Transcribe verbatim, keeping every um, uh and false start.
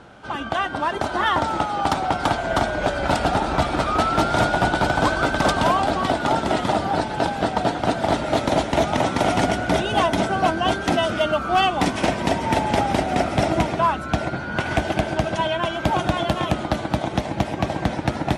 Oh my God, what is that?